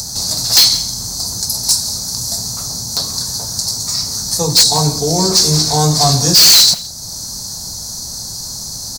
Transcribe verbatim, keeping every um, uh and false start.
Folks, on board in, on on this